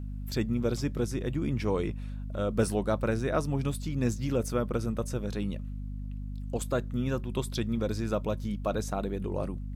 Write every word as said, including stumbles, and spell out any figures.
přední verzi Prezi Edu Enjoy bez loga Prezi a s možností nezdílet své prezentace veřejně. Ostatní za tuto střední verzi zaplatí padesát devět dolarů.